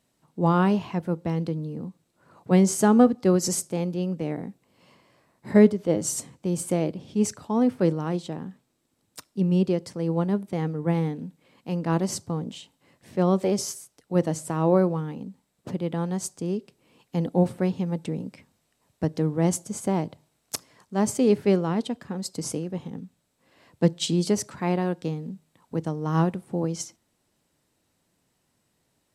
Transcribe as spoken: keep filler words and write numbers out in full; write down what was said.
Why have I abandoned you?" When some of those standing there heard this, they said, "He's calling for Elijah." Immediately one of them ran and got a sponge, filled it with a sour wine, put it on a stick, and offered him a drink. But the rest said, "Let's see if Elijah comes to save him." But Jesus cried out again with a loud voice,